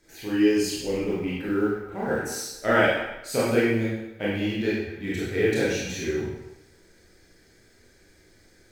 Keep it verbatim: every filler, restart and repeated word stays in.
Three is one of the weaker parts. All right, something I need you to pay attention to